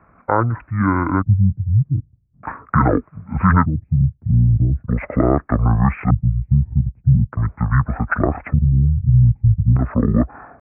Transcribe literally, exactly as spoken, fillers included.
eigentlich die Regeln Genau, es ist nicht absolut äh, klar, da wir wissen, dass es sicher dazu mit den weiblichen Geschlechtshormonen in der Frau